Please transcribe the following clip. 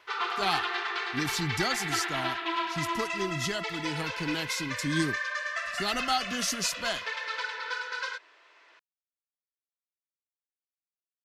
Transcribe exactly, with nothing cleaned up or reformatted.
Stop. And if she doesn't stop, she's putting in jeopardy her connection to you. It's not about disrespect.